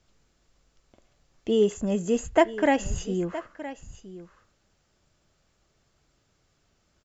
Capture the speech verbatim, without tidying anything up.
песня здесь так красив